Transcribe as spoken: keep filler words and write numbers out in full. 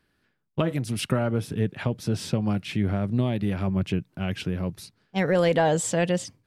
like and subscribe us. It helps us so much. You have no idea how much it actually helps. It really does. So just